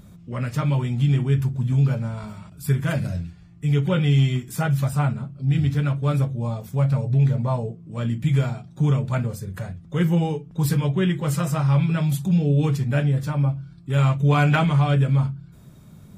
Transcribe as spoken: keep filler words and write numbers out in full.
wanachama wengine wetu kujiunga na serikali. Ingekuwa ni sadfa sana mimi tena kuanza kuwafuata wabunge ambao walipiga kura upande wa serikali. Kwa hivyo kusema kweli kwa sasa hamna msukumo wowote ndani ya chama ya kuandama hawa jamaa.